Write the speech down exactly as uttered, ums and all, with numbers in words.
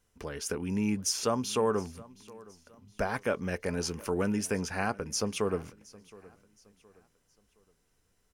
place, that we need some sort of backup mechanism for when these things happen, some sort of